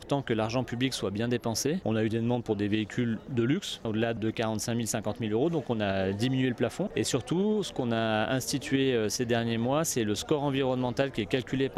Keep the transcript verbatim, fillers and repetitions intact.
Tant que l'argent public soit bien dépensé, on a eu des demandes pour des véhicules de luxe, au-delà de quarante-cinq mille, cinquante mille euros, donc on a diminué le plafond. Et surtout, ce qu'on a institué ces derniers mois, c'est le score environnemental qui est calculé par